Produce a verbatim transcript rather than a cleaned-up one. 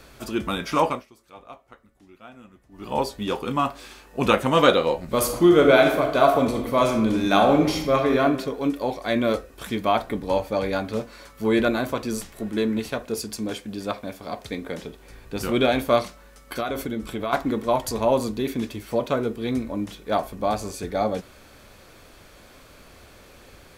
dreht man den Schlauchanschluss gerade ab, packt eine Kugel rein und eine Kugel raus, wie auch immer. Und da kann man weiter rauchen. Was cool wäre, wäre einfach davon so quasi eine Lounge-Variante und auch eine Privatgebrauch-Variante, wo ihr dann einfach dieses Problem nicht habt, dass ihr zum Beispiel die Sachen einfach abdrehen könntet. Das ja. würde einfach gerade für den privaten Gebrauch zu Hause definitiv Vorteile bringen und ja, für Bars ist es egal, weil